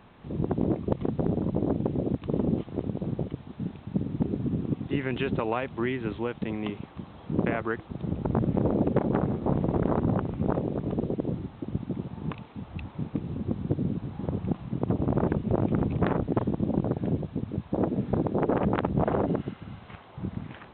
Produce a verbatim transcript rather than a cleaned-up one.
Even just a light breeze is lifting the fabric.